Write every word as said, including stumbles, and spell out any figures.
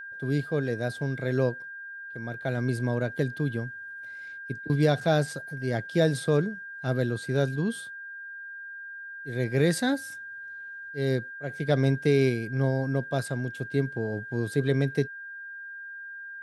tu hijo le das un reloj que marca la misma hora que el tuyo y tú viajas de aquí al sol a velocidad luz y regresas, eh, prácticamente no, no pasa mucho tiempo, o posiblemente